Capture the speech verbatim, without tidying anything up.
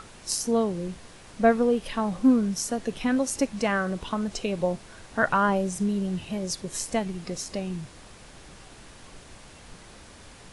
Slowly, Beverly Calhoun set the candlestick down upon the table, her eyes meeting his with steady disdain.